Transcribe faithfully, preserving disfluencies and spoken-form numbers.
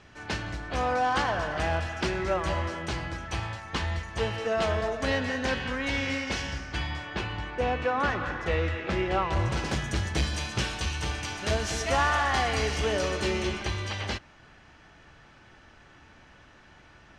or I'll have to roam with the wind and the breeze. They're going to take me home. The skies will be